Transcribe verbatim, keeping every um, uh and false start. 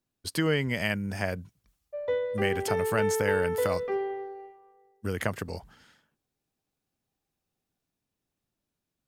was doing and had made a ton of friends there and felt really comfortable.